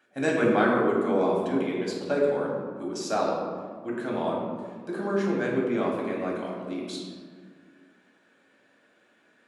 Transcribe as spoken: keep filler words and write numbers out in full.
And then when Myra would go off duty and Miss Cleghorn, who was sallow, would come on, the commercial men would be off again like autumn leaves.